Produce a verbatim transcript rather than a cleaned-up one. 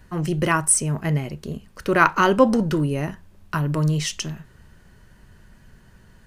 wibrację energii, która albo buduje, albo niszczy.